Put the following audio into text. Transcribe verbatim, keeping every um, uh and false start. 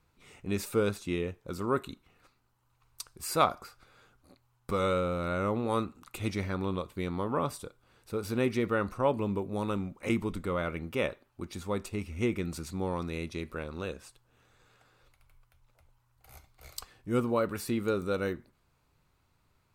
in his first year as a rookie. It sucks. But I don't want K J Hamler not to be on my roster. So it's an A J Brown problem, but one I'm able to go out and get, which is why T. Higgins is more on the A J Brown list. The other wide receiver that I